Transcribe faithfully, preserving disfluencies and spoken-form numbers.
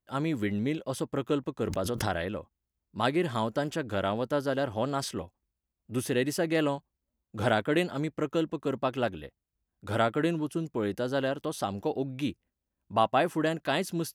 आमी विंडमील असो प्रकल्प करपाचो थारायलो. मागीर हांव तांच्या घरा वतां जाल्यार हो नासलो. दुसऱ्या दिसा गेलों. घराकडेन आमी प्रकल्प करपाक लागले. घराकडेन वचून पळयता जाल्यार तो सामको ओग्गी. बापायफुड्यान कांयच मस्ती